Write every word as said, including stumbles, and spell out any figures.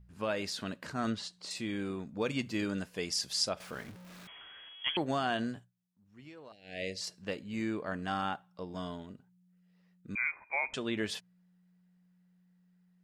advice when it comes to what do you do in the face of suffering. Number one, realize that you are not alone. Most leaders